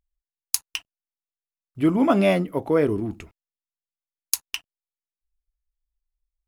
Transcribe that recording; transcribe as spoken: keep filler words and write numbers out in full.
Joluo mang'eny ok ohero Ruto.